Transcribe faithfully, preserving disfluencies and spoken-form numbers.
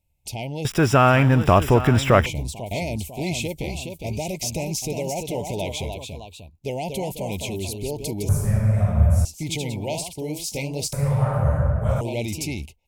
Timeless design and thoughtful construction. And free shipping. And that extends to their outdoor collection. Their outdoor furniture is built to withstand elements, featuring rust-proof stainless steel hardware, ready teak,